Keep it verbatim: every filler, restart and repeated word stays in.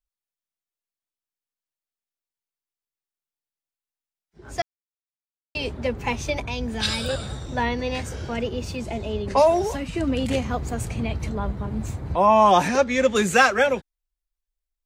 So, depression, anxiety, loneliness, body issues, and eating. Oh. Social media helps us connect to loved ones. Oh, how beautiful is that? Round of